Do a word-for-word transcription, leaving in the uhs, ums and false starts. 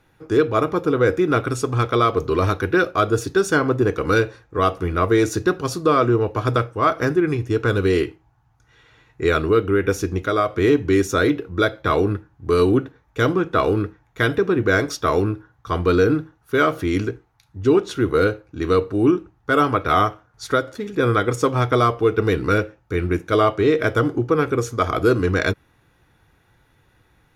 බරපතලව ඇති නගර සභා කලාප දොළහකට අද සිට සෑම දිනකම රාත්‍රී නවයේ සිට පසුදා අලුයම පහ දක්වා ඇඳිරි නීතිය පැනවේ. ඒ අනුව ග්‍රේටර් සිඩ්නි කලාපයේ බේසයිඩ්, black town, බර්වුඩ්, Campbell town, කැන්ටර්බරි banks town, කම්බර්ලන්, ෆෙයාෆීල්ඩ්, ජෝර්ජ්ස් river, ලිවර්පූල්, පැරාමටා, ස්ට්‍රැත්ෆීල්ඩ් යන නගර සභා කලාප වලට මෙන්ම පෙන්රිත් කලාපයේ ඇතැම් උපනගර සඳහාද මෙම